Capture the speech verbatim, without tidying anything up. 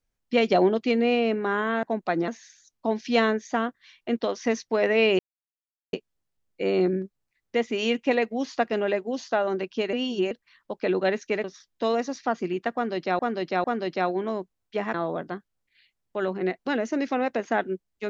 y allá uno tiene más compañías, confianza, entonces puede em, decidir qué le gusta, qué no le gusta, dónde quiere ir o qué lugares quiere. Pues, todo eso se facilita cuando ya, cuando ya, cuando ya uno viaja, ¿verdad? Por lo general, bueno, esa es mi forma de pensar. Yo